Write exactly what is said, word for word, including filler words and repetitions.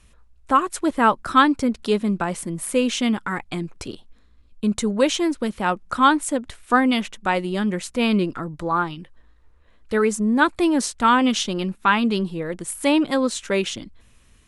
Thoughts without content given by sensation are empty. Intuitions without concept furnished by the understanding are blind. There is nothing astonishing in finding here the same illustration